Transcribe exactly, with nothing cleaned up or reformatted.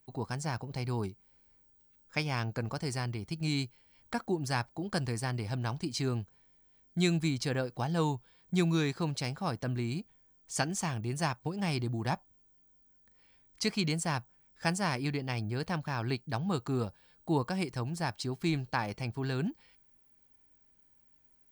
của khán giả cũng thay đổi. Khách hàng cần có thời gian để thích nghi, các cụm rạp cũng cần thời gian để hâm nóng thị trường. Nhưng vì chờ đợi quá lâu, nhiều người không tránh khỏi tâm lý sẵn sàng đến rạp mỗi ngày để bù đắp. Trước khi đến rạp, khán giả yêu điện ảnh nhớ tham khảo lịch đóng mở cửa của các hệ thống rạp chiếu phim tại thành phố lớn